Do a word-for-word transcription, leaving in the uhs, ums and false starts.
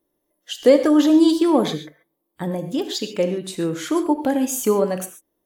что это уже не ежик, а надевший колючую шубу поросенок